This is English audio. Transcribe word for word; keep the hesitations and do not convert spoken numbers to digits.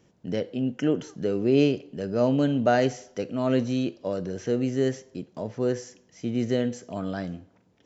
that includes the way the government buys technology or the services it offers citizens online